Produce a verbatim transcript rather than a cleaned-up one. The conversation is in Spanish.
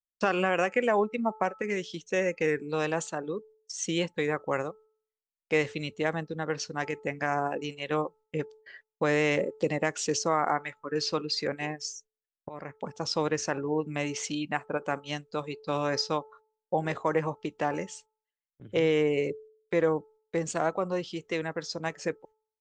O sea, la verdad que la última parte que dijiste de que lo de la salud, sí estoy de acuerdo, que definitivamente una persona que tenga dinero eh, puede tener acceso a, a mejores soluciones o respuestas sobre salud, medicinas, tratamientos y todo eso, o mejores hospitales. Ujú. Eh, pero pensaba cuando dijiste una persona que se